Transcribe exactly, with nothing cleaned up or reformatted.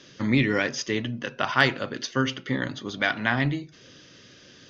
A meteorite stated that the height of its first appearance was about ninety